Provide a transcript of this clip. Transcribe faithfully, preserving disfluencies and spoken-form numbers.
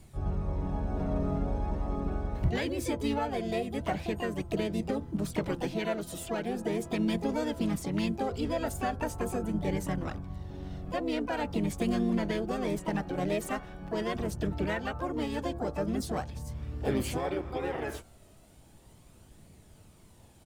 La iniciativa de ley de tarjetas de crédito busca proteger a los usuarios de este método de financiamiento y de las altas tasas de interés anual. También para quienes tengan una deuda de esta naturaleza, pueden reestructurarla por medio de cuotas mensuales. El usuario puede reestructurar